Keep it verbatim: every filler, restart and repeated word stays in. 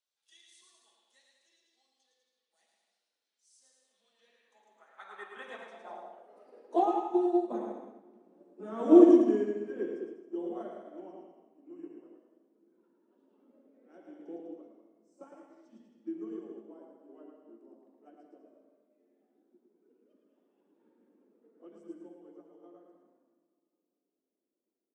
King Solomon get three hundred wives, seven hundred concubines. I go dey break everything down. Concubine. Now who you dey date? Your wife, you know, you know your wife. I be concubine. Side chick, they know your wife. Your wife, they know. Write it down. What is the concubine?